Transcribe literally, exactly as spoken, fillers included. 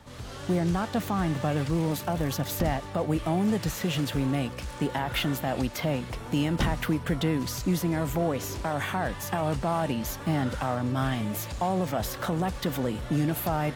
We are not defined by the rules others have set, but we own the decisions we make, the actions that we take, the impact we produce, using our voice, our hearts, our bodies, and our minds. All of us, collectively, unified,